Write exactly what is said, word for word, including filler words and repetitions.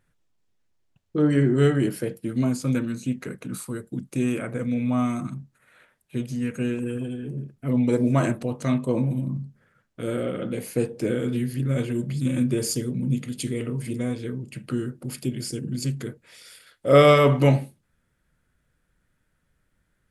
Oui, oui, oui, oui, effectivement, ce sont des musiques euh, qu'il faut écouter à des moments, je dirais, à des moments importants comme euh, les fêtes euh, du village ou bien des cérémonies culturelles au village où tu peux profiter de ces musiques. Euh, bon.